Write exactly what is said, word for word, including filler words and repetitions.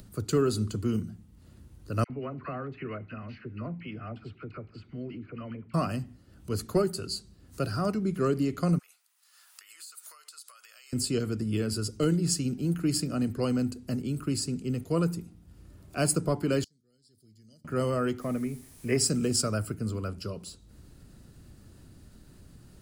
for tourism to boom. The number one priority right now should not be how to split up the small economic pie with quotas, but how do we grow the economy? The use of quotas by the A N C over the years has only seen increasing unemployment and increasing inequality. As the population grows, if we do not grow our economy, less and less South Africans will have jobs.